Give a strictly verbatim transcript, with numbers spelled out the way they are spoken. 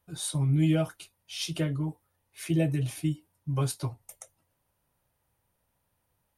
sont New York, Chicago, Philadelphie, Boston.